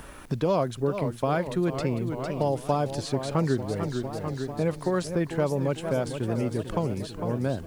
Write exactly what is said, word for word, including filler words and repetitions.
The dogs, working dogs, five dogs, to a team, haul five to six hundred weights, and of course they travel much faster than either ponies or men.